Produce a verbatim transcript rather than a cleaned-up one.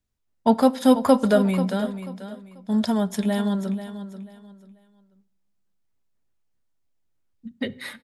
O kapı Topkapı'da mıydı? Onu tam hatırlayamadım.